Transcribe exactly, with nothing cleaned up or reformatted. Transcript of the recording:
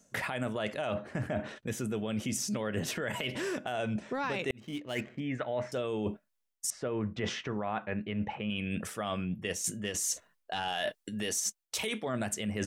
kind of like, oh, this is the one he snorted, right? Um, right. But then he like he's also so distraught and in pain from this this uh, this tapeworm that's in his